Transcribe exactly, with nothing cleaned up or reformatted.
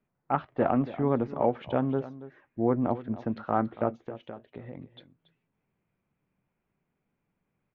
Acht der Anführer des Aufstandes wurden auf dem zentralen Platz der Stadt gehängt.